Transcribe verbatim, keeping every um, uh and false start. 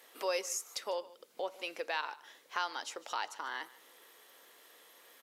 boys talk or think about how much reply time